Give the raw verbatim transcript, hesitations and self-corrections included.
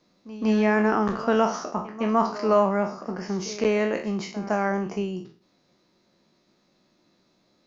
Ní dhearnadh an chullach ach imeacht láithreach agus an scéal a inseantaráintí.